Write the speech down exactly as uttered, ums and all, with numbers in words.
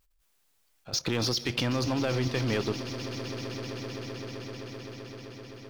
As crianças pequenas não devem ter medo.